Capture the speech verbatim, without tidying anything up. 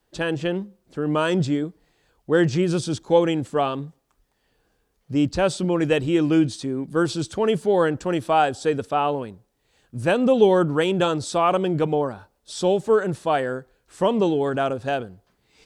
attention to remind you where Jesus is quoting from, the testimony that he alludes to. Verses twenty-four and twenty-five say the following. Then the Lord rained on Sodom and Gomorrah sulfur and fire from the Lord out of heaven.